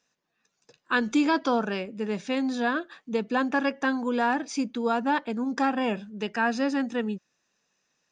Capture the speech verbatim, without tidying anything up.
Antiga torre de defensa de planta rectangular situada en un carrer de cases entre mitgeres.